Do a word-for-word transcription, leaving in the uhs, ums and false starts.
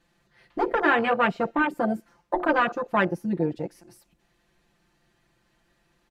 Ne kadar yavaş yaparsanız o kadar çok faydasını göreceksiniz.